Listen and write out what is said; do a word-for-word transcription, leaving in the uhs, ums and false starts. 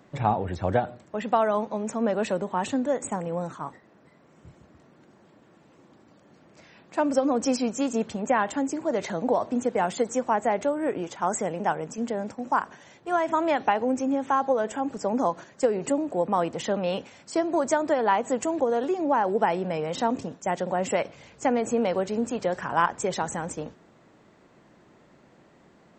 查，我是乔战，我是包荣，我们从美国首都华盛顿向您问好。川普总统继续积极评价川金会的成果，并且表示计划在周日与朝鲜领导人金正恩通话。另外一方面，白宫今天发布了川普总统就与中国贸易的声明，宣布将对来自中国的另外五百亿美元商品加征关税。下面请美国之音记者卡拉介绍详情。